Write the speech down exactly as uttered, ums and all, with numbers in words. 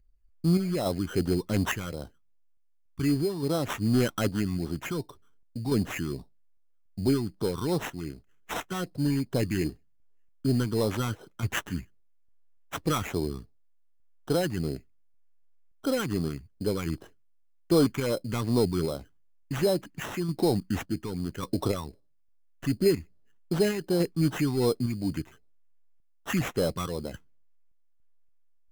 Не я выходил Анчара. Привел раз мне один мужичок гончую. Был то рослый, статный кобель, и на глазах очки. Спрашиваю: краденый? Краденый, говорит. Только давно было. Зять щенком из питомника украл. Теперь за это ничего не будет. Чистая порода.